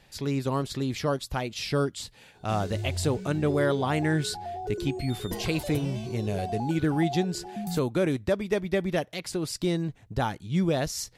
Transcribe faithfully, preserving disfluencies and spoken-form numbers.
sleeves, arm sleeve, shorts, tights, shirts, uh, the Exo underwear liners to keep you from chafing in uh, the nether regions. So go to w w w dot exoskin dot u s